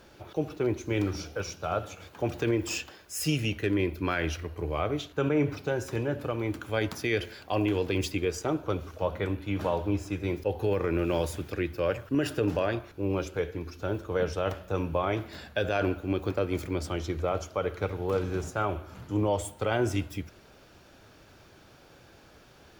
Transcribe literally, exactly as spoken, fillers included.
Comportamentos menos ajustados, comportamentos civicamente mais reprováveis. Também a importância naturalmente que vai ter ao nível da investigação, quando por qualquer motivo algum incidente ocorra no nosso território, mas também um aspecto importante que vai ajudar também a dar uma quantidade de informações e dados para que a regularização do nosso trânsito